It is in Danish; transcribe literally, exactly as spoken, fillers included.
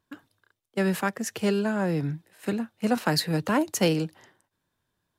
Jeg vil faktisk hellere, øh, hellere, hellere faktisk høre dig tale.